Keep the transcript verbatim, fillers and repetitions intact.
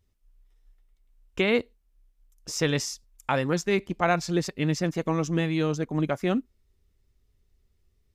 que se les, además de equiparárseles en esencia con los medios de comunicación,